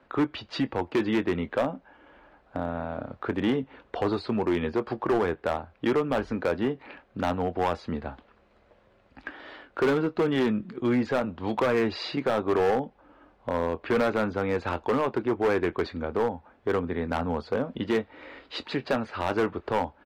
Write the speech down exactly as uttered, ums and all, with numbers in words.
그 빛이 벗겨지게 되니까 어, 그들이 벗었음으로 인해서 부끄러워했다. 이런 말씀까지 나누어 보았습니다. 그러면서 또 이 의사 누가의 시각으로 어, 변화산상의 사건을 어떻게 보아야 될 것인가도 여러분들이 나누었어요. 이제 십칠 장 사 절부터